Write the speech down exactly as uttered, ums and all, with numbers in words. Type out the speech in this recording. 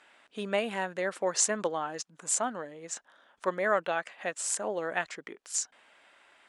He may have therefore symbolized the sun rays, for Merodach had solar attributes.